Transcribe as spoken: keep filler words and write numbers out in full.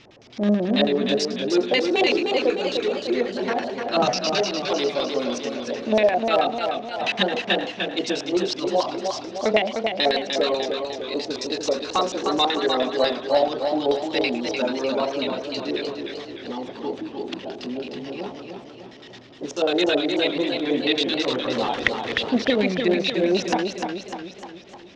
Mhm. Anyways, it's pretty uh, yeah. Um, it just moves the blocks. Okay. Okay. And so it's, it's a constant reminder of like all the cool things that we're lucky enough to do, and all the cool people we got to meet and hang out with. So, you know, you can't really do dishes or not. Doing dishes.